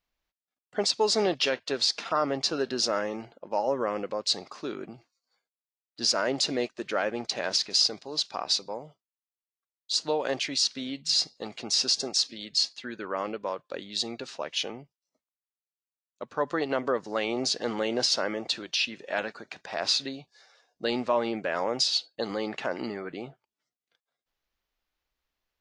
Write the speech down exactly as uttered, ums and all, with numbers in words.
Principles and objectives common to the design of all roundabouts include: designed to make the driving task as simple as possible, slow entry speeds and consistent speeds through the roundabout by using deflection, appropriate number of lanes and lane assignment to achieve adequate capacity, lane volume balance, and lane continuity,